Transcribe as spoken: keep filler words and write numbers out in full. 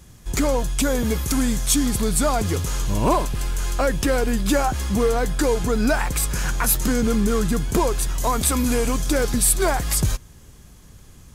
Cocaine and three cheese lasagna. Uh-huh. I got a yacht where I go relax. I spend a million bucks on some little Debbie snacks.